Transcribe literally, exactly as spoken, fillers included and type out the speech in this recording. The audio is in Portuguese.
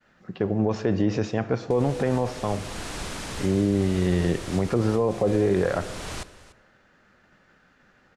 Porque, como você disse, assim, a pessoa não tem noção. E muitas vezes ela pode